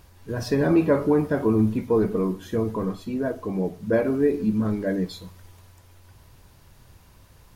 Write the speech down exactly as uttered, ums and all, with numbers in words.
La cerámica cuenta con un tipo de producción conocida como verde y manganeso.